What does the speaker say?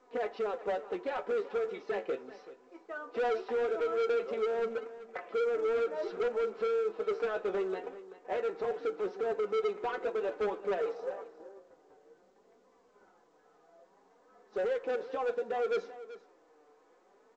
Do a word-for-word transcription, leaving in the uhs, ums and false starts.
catch up, but the gap is twenty seconds. Just short of one eighty-one. Kieran Woods, one one two for the south of England. Aidan Thompson for Scotland moving back up in the fourth place. So here comes Jonathan Davis.